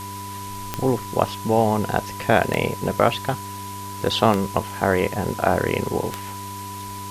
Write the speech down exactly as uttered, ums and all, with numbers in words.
Wolf was born at Kearney, Nebraska, the son of Harry and Irene Wolf.